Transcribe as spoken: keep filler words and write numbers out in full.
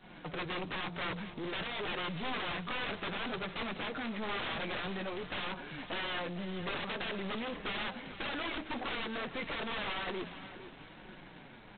Ha presentato il re, la regina, la corte, tra l'altro quest'anno c'è anche un giurare, grande novità eh, di della Madame di Venezia, però lui su quello, sui carnevali.